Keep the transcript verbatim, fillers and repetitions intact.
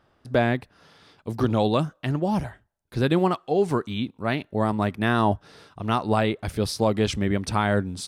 bag of granola and water because I didn't want to overeat, right? Where I'm like, now I'm not light, I feel sluggish, maybe I'm tired and